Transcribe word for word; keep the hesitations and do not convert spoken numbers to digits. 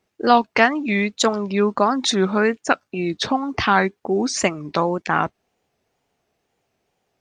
落緊雨仲要趕住去鰂魚涌太古城道搭